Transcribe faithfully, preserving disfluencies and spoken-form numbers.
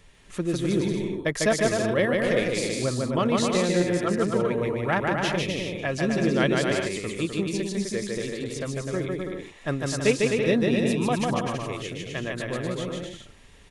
For this view, except in a rare case when the money standard is undergoing a rapid change, as in the United States from eighteen sixty-six to eighteen seventy-three, and the state then needs much modification and explanation.